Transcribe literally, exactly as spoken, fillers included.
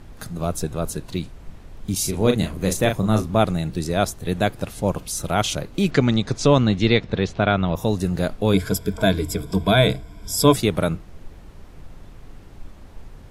двадцать двадцать три. И сегодня в гостях у нас барный энтузиаст, редактор Forbes Russia и коммуникационный директор ресторанного холдинга Ой Hospitality в Дубае Софья Бран...